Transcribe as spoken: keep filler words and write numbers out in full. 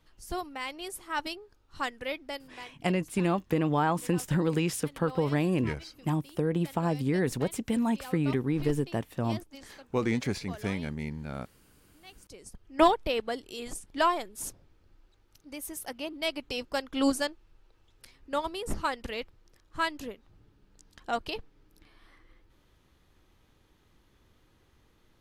So man is having one hundred, then man... And it's, you know, been a while since the release of Purple Rain. Yes. Now thirty-five years. What's it been like for you to revisit that film? Well, the interesting thing, I mean... Uh... Next is, no table is lions. This is again negative conclusion. No means one hundred, one hundred. Okay.